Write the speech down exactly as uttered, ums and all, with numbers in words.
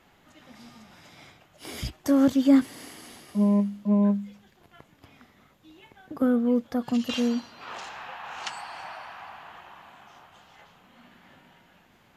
Vitória. Agora vou lutar contra ele.